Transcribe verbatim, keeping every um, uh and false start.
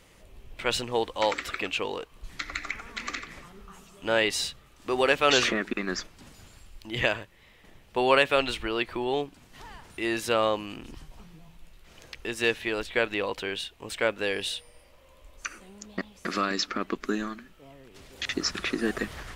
Press and hold Alt to control it. Nice. But what I found is champion is yeah. But what I found is really cool is um is if here, let's grab the altars. Let's grab theirs. Vi's probably on it. She's she's right there.